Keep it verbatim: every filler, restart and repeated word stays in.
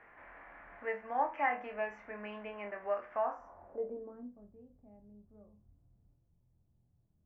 With more caregivers remaining in the workforce, the demand for daycare may grow.